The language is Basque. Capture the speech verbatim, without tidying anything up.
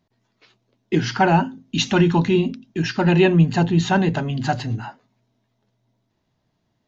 Euskara, historikoki, Euskal Herrian mintzatu izan eta mintzatzen da.